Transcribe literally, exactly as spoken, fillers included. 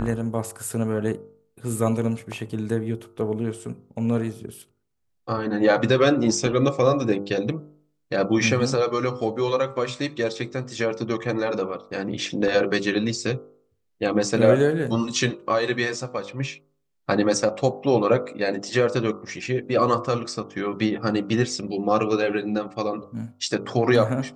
Lerin baskısını böyle hızlandırılmış bir şekilde YouTube'da buluyorsun. Onları izliyorsun. Aynen ya, bir de ben Instagram'da falan da denk geldim. Ya bu Hı işe hı. mesela böyle hobi olarak başlayıp gerçekten ticarete dökenler de var. Yani işinde eğer beceriliyse. Ya Öyle mesela öyle. bunun için ayrı bir hesap açmış. Hani mesela toplu olarak yani ticarete dökmüş işi. Bir anahtarlık satıyor. Bir hani bilirsin bu Marvel evreninden falan Hı. işte Thor'u Aha. yapmış.